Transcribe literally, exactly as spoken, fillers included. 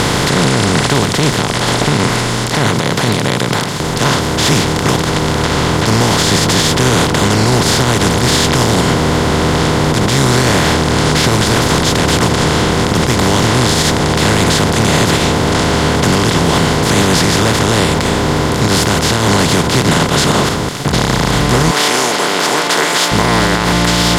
Do a detox. Hmm. That's my opinionated now. Ah, see, look. The moss is disturbed on the north side of this stone. The dew there shows their footsteps, look. The big one is carrying something heavy, and the little one favors his left leg. Does that sound like your kidnappers, love? Those humans will taste my axe.